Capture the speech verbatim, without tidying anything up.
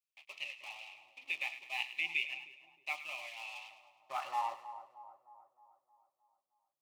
có thể bảo những người bạn của bạn đi biển xong rồi uh, gọi là